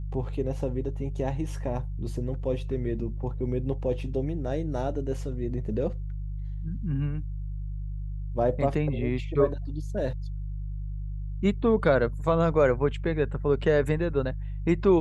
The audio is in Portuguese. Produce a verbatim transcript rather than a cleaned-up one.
Porque nessa vida tem que arriscar. Você não pode ter medo, porque o medo não pode te dominar em nada dessa vida, entendeu? Uhum. Vai pra Entendi. frente que vai Show. dar tudo certo. E tu, cara, falando agora, eu vou te pegar. Tu falou que é vendedor, né? E tu,